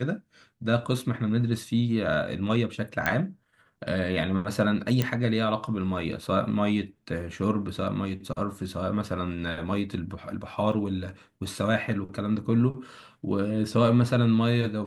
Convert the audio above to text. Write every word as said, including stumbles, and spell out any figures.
كده. ده قسم احنا بندرس فيه آه، المية بشكل عام. آه، يعني مثلا أي حاجة ليها علاقة بالمية، سواء مية آه، شرب، سواء مية صرف، سواء مثلا مية البح- البحار وال- والسواحل والكلام ده كله، وسواء مثلا مية